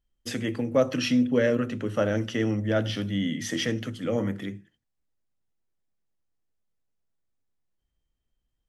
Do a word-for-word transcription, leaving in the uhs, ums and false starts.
penso che con quattro-cinque euro ti puoi fare anche un viaggio di seicento chilometri.